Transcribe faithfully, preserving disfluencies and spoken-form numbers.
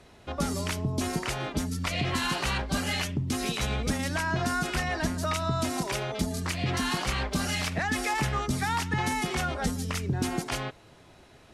Déjala correr. Si me la da, me la tomo. Déjala correr. El que nunca te dio gallina.